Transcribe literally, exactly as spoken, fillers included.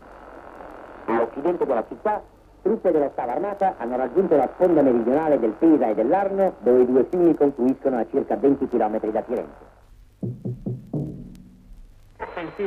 All'occidente della città, truppe dello Stato Armata hanno raggiunto la sponda meridionale del Pesa e dell'Arno, dove i due fiumi confluiscono a circa venti chilometri da Firenze.